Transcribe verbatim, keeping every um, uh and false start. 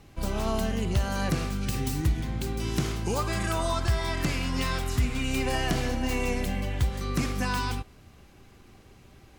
Och vi råder inga tvivel mer. Titta